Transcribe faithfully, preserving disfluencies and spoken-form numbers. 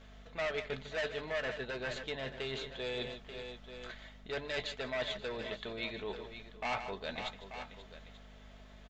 vi kad izađe morate da ga skinete isto jer nećete moći da uđete u igru ako ga ništa.